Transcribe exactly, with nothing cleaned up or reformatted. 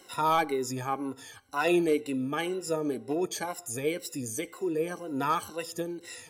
Tage. Sie haben eine gemeinsame Botschaft, selbst die säkulären Nachrichten